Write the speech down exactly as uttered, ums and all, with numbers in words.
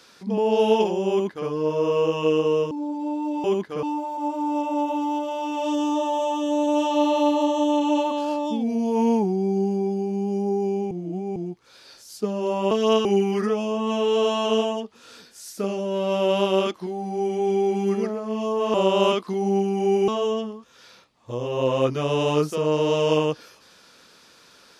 Mocha, Mocha, ooh, Sakura, Sakura, Sakura, Hanasa.